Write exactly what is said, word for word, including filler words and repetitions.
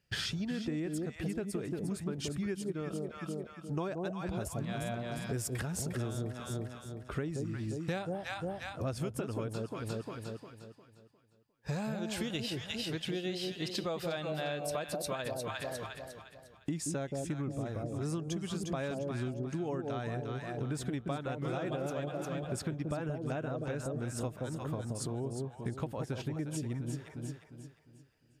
Schiene, der jetzt kapiert hat, so, ich muss mein Spiel jetzt wieder neu anpassen. Ja, ja, ja. Das ist krass, also, crazy. Ja. Was wird's denn heute? Ja, wird schwierig. Wird schwierig. Ich tippe auf ein äh, zwei zu zwei. Ich sag vier null Bayern. Das ist so ein typisches Bayern-Spiel, so do or die. Und das können die Bayern halt leider, das können die Bayern halt leider am besten, wenn es drauf ankommt, so den Kopf aus der Schlinge ziehen.